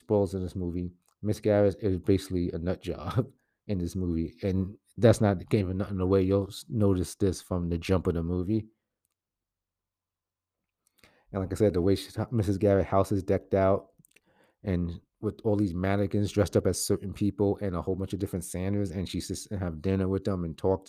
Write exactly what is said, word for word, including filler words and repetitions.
spoils in this movie. Miss Garris is basically a nut job in this movie, and that's not giving nothing away. You'll notice this from the jump of the movie. And like I said, the way she, Missus Garrett's house is decked out, and with all these mannequins dressed up as certain people and a whole bunch of different Sanders, and she sits and have dinner with them and talk